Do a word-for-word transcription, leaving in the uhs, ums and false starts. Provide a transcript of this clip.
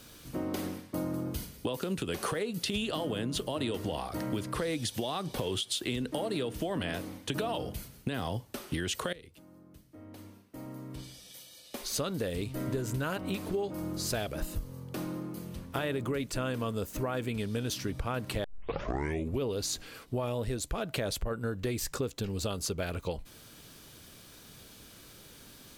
Welcome to the Craig T. Owens audio blog with Craig's blog posts in audio format to go. Now, here's Craig. Sunday does not equal Sabbath. I had a great time on the Thriving in Ministry podcast with Willis while his podcast partner Dace Clifton was on sabbatical.